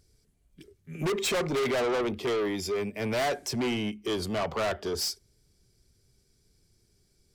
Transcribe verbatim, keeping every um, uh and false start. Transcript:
Nick Chubb today got eleven carries, and, and that to me is malpractice.